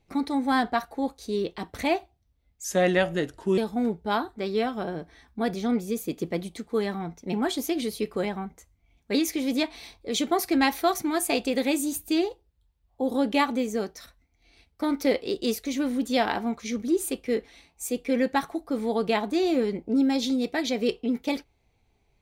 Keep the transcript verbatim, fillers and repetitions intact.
Quand on voit un parcours qui est après, ça a l'air d'être cohérent ou pas. D'ailleurs, euh, moi, des gens me disaient que c'était pas du tout cohérente. Mais moi, je sais que je suis cohérente. Vous voyez ce que je veux dire? Je pense que ma force, moi, ça a été de résister au regard des autres. Quand, et, et ce que je veux vous dire avant que j'oublie, c'est que, c'est que le parcours que vous regardez, euh, n'imaginez pas que j'avais une quelconque